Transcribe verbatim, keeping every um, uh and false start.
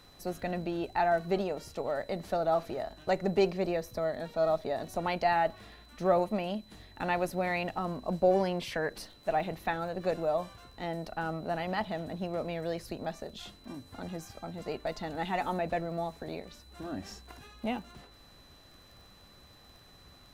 So it's going to be at our video store in Philadelphia, like the big video store in Philadelphia. And so my dad drove me, and I was wearing um, a bowling shirt that I had found at the Goodwill. And um, then I met him, and he wrote me a really sweet message mm. on his on his eight by ten, and I had it on my bedroom wall for years. Nice. Yeah.